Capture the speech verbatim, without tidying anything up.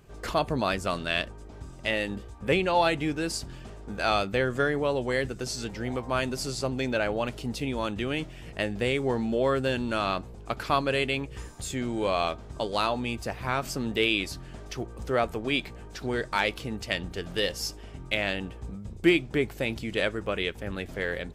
compromise on that, and they know I do this. Uh, they're very well aware that this is a dream of mine. This is something that I want to continue on doing, and they were more than uh, accommodating to uh, allow me to have some days to, throughout the week to where I can tend to this. And big big thank you to everybody at Family Fare and